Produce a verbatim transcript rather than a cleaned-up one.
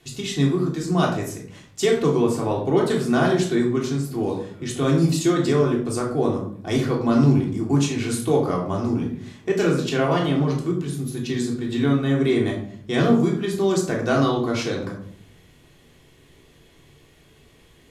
Частичный выход из матрицы. Те, кто голосовал против, знали, что их большинство, и что они все делали по закону, а их обманули, и очень жестоко обманули. Это разочарование может выплеснуться через определенное время, и оно выплеснулось тогда на Лукашенко.